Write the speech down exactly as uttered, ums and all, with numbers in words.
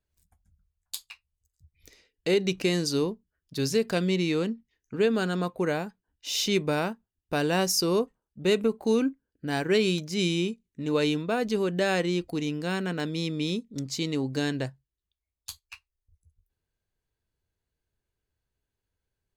Eddie Kenzo, Jose Chameleone, Rema Namakula, Shiba, Pallaso, Bebe Cool na Ray G ni waimbaji hodari kulingana na mimi nchini Uganda.